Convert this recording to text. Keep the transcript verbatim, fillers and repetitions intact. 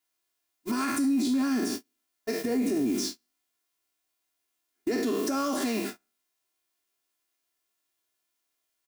Maakte niets meer uit. Het deed er niets. Je hebt totaal geen